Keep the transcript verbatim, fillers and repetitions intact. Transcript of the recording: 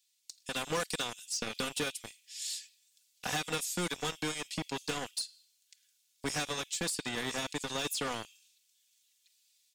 And I'm working on it, so don't judge me. I have enough food and one billion people don't. We have electricity. Are you happy the lights are on?